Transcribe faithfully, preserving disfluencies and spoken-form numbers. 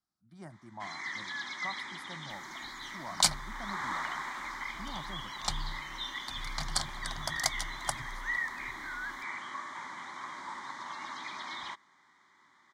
Vientimaa, eli kaksi piste nolla. Suomi, mitä me viedään? Joo, se